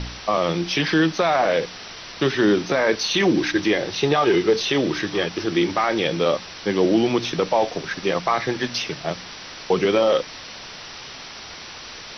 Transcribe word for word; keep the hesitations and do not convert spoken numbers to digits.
嗯，其实在就是在七五事件，新疆有一个七五事件，就是零八年的那个乌鲁木齐的暴恐事件发生之前，我觉得